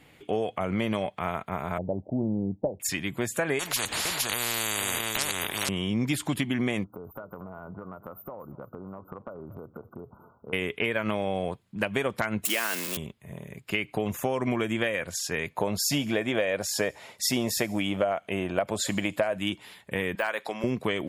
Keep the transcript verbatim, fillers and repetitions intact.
o almeno a, a, ad alcuni pezzi di questa legge. Indiscutibilmente è stata una giornata storica per il nostro paese, perché eh, erano davvero tanti anni eh, che con formule diverse, con sigle diverse si inseguiva eh, la possibilità di eh, dare comunque